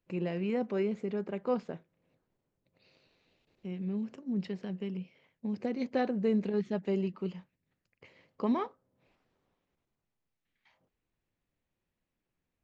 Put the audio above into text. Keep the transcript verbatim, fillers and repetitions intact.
que la vida podía ser otra cosa. Eh, me gustó mucho esa peli. Me gustaría estar dentro de esa película. ¿Cómo?